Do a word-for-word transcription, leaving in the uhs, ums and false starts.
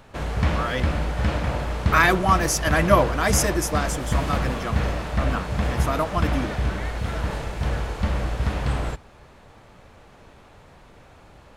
All right? I want to, and I know, and I said this last week, so I'm not going to jump in. I'm not. And so I don't want to do that.